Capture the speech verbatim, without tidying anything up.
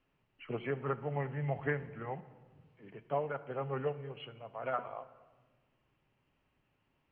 Yo siempre pongo el mismo ejemplo, el que está ahora esperando el ómnibus en la parada,